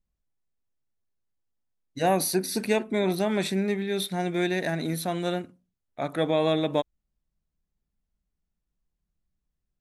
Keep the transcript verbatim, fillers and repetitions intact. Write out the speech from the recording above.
Ya sık sık yapmıyoruz ama şimdi biliyorsun hani böyle yani insanların akrabalarla